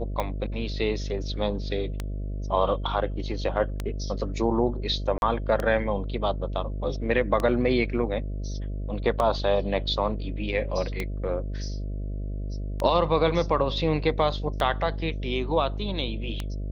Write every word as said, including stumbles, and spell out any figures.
वो कंपनी से, सेल्समैन से और हर किसी से हट के मतलब जो लोग इस्तेमाल कर रहे हैं मैं उनकी बात बता रहा हूँ। बस मेरे बगल में ही एक लोग हैं, उनके पास है नेक्सॉन ईवी है, और एक और बगल में पड़ोसी उनके पास वो टाटा की टिएगो आती है ना ईवी,